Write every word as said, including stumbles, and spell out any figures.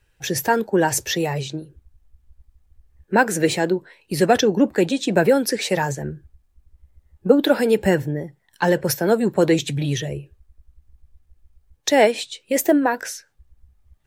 przystanku Las Przyjaźni. Max wysiadł i zobaczył grupkę dzieci bawiących się razem. Był trochę niepewny, ale postanowił podejść bliżej. Cześć, jestem Max.